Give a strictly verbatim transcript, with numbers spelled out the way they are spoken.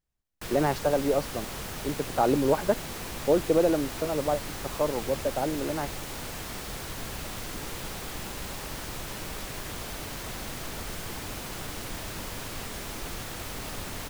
اللي انا هشتغل بيه اصلا انت بتتعلمه لوحدك، فقلت بدل لما السنه اللي بعد التخرج وابدا اتعلم اللي انا هشتغل.